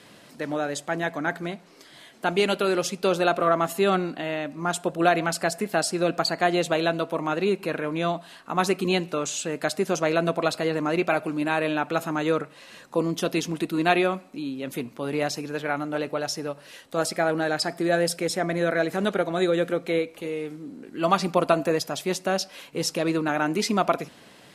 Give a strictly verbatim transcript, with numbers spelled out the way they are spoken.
de moda de España, con ACME. También otro de los hitos de la programación eh, más popular y más castiza ha sido el Pasacalles Bailando por Madrid, que reunió a más de quinientos eh, castizos bailando por las calles de Madrid para culminar en la Plaza Mayor con un chotis multitudinario. Y, en fin, podría seguir desgranándole cuál ha sido todas y cada una de las actividades que se han venido realizando. Pero, como digo, yo creo que, que lo más importante de estas fiestas es que ha habido una grandísima participación.